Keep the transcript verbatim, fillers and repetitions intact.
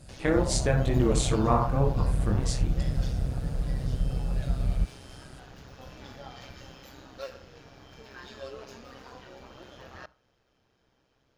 Harold stepped into a sirocco of furnace heat.